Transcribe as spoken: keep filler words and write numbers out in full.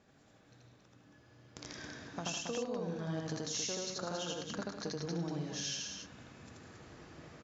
А что он на этот счет скажет, как ты думаешь?